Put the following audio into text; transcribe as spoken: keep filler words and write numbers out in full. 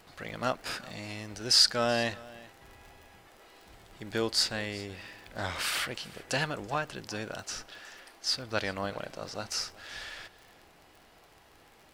Bring him up, and this guy, he built a, oh freaking damn it, why did it do that? It's so bloody annoying when it does that.